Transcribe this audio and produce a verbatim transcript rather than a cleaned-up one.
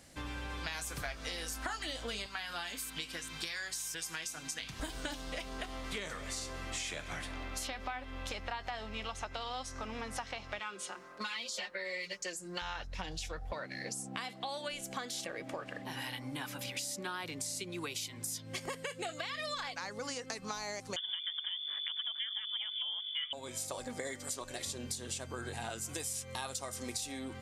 Mass Effect is permanently in my life because Garrus is my son's name. Garrus Shepard. Shepard, que trata de unirlos a todos con un mensaje de esperanza. My Shepard does not punch reporters. I've always punched a reporter. I've had enough of your snide insinuations. No matter what. I really admire. Always felt like a very personal connection to Shepard as this avatar for me too.